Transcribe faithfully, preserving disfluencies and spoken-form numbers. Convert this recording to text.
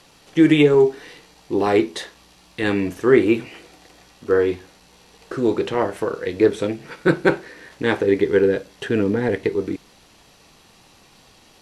Studio Light M three. Very cool guitar for a Gibson. Now if they get rid of that Tune-o-matic, it would be